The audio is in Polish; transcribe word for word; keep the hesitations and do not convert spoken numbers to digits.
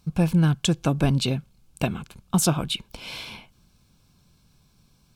pewna, czy to będzie temat. O co chodzi?